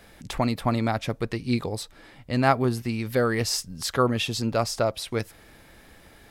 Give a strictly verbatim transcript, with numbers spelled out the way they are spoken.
twenty twenty matchup with the Eagles. And that was the various skirmishes and dust-ups with